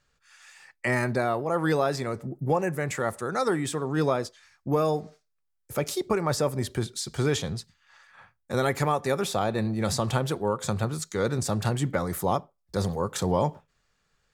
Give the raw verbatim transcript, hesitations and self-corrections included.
And uh, what I realized, you know, one adventure after another, you sort of realize, well, if I keep putting myself in these pos- positions, and then I come out the other side, and you know, sometimes it works, sometimes it's good, and sometimes you belly flop, it doesn't work so well.